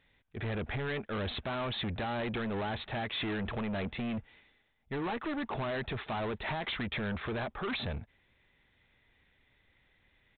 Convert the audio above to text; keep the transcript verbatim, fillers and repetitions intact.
If you had a parent or a spouse who died during the last tax year in twenty nineteen, you're likely required to file a tax return for that person.